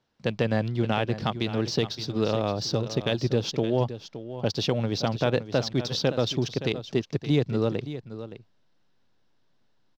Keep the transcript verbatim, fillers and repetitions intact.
den, den anden United-kamp i nul seks og så videre, og Celtic, alle de der store præstationer, vi sammen, der, der skal vi trods alt også huske, at det, det, det bliver et nederlag.